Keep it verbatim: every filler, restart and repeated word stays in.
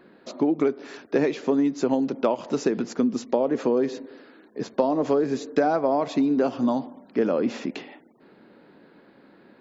googelt, dann hast du von neunzehnhundertachtundsiebzig und ein paar von uns, ein paar von uns ist der wahrscheinlich noch geläufig.